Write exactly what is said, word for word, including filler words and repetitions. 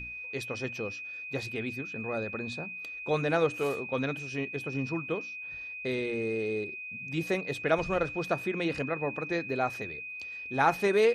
estos hechos Jasikevicius en rueda de prensa, condenado esto, condenando estos, estos insultos, eh, dicen, esperamos una respuesta firme y ejemplar por parte de la A C B. La A C B